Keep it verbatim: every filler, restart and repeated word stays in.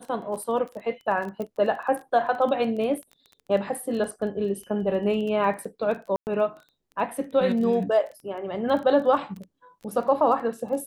مثلا آثار في حتة عن حتة، لا حتى طبع الناس. يعني بحس الاسكن... الاسكندرانية عكس بتوع القاهرة، عكس بتوع م- م. النوبة، يعني مع اننا في بلد واحدة وثقافة واحدة، بس بحس